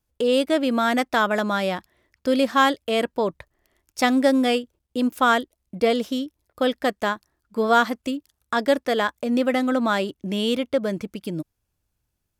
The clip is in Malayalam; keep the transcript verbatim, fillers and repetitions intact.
ഏക വിമാനത്താവളമായ തുലിഹാൽ എയർപോർട്ട്, ചംഗംഗൈ, ഇംഫാൽ, ഡൽഹി, കൊൽക്കത്ത, ഗുവാഹത്തി, അഗർത്തല എന്നിവിടങ്ങളുമായി നേരിട്ട് ബന്ധിപ്പിക്കുന്നു.